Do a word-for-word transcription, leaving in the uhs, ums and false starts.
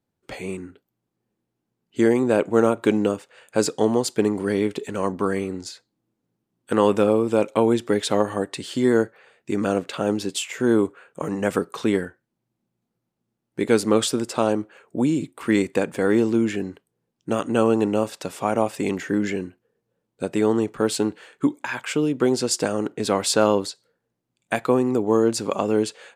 pain. Hearing that we're not good enough has almost been engraved in our brains. And although that always breaks our heart to hear, the amount of times it's true are never clear. Because most of the time, we create that very illusion, not knowing enough to fight off the intrusion, that the only person who actually brings us down is ourselves, echoing the words of others